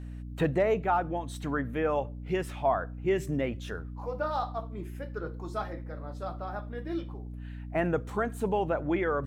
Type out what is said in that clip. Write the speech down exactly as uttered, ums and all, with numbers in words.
Today, God wants to reveal His heart, His nature. खुदा अपनी फितरत को जाहिर करना चाहता है अपने दिल को. And the principle that we are